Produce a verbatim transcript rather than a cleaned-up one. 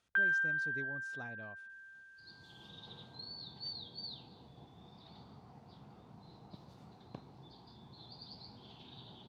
Place them so they won't slide off.